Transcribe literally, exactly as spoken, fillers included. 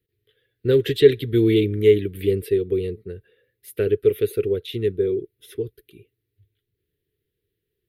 Nauczycielki były jej mniej lub więcej obojętne. Stary profesor łaciny był słodki.